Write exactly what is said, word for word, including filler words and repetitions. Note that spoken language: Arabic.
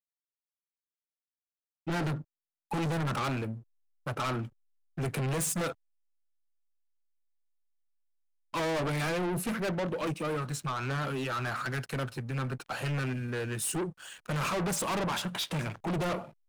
لا ده كل ده أنا بتعلم بتعلم لكن لسه. اه يعني وفي حاجات برضو اي تي اي هتسمع عنها، يعني حاجات كده بتدينا بتأهلنا لل- للسوق. فانا هحاول بس اقرب عشان اشتغل كل ده